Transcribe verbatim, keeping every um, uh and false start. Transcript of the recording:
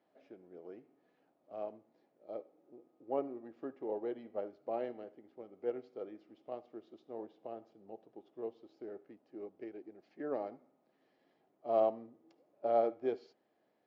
really. Um, uh, one referred to already by this Byam, I think is one of the better studies, response versus no response in multiple sclerosis therapy to a beta interferon. Um, uh, this